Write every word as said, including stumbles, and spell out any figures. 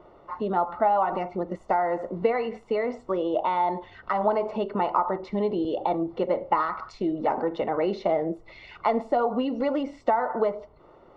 female pro on Dancing with the Stars very seriously, and I want to take my opportunity and give it back to younger generations. And so we really start with